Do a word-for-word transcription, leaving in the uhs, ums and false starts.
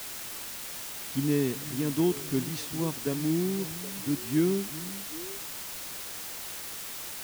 qui n'est rien d'autre que l'histoire d'amour de Dieu